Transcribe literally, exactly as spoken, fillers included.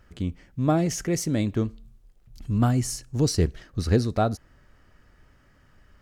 mais crescimento, mais você. Os resultados